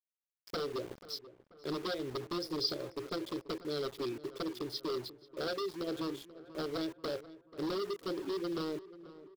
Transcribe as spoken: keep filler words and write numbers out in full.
caveats. And again, the business health, the coaching technology, the coaching skills, all these modules are wrapped up, and they become even more